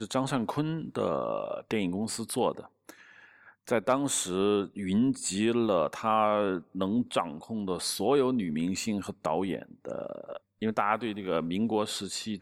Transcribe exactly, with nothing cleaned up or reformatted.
是张善坤的电影公司做的，在当时云集了他能掌控的所有女明星和导演的，因为大家对这个民国时期